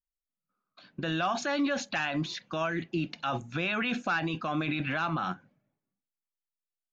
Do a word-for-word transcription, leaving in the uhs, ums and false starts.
The "Los Angeles Times" called it a "very funny comedy drama".